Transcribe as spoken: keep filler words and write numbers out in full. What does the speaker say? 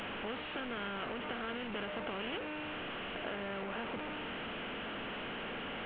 بص انا قلت هعمل دراسات عليا أه وهاخد